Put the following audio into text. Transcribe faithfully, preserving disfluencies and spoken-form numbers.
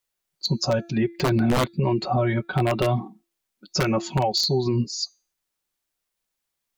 Zurzeit lebt er in Hamilton, Ontario, Kanada, mit seiner Frau Susan.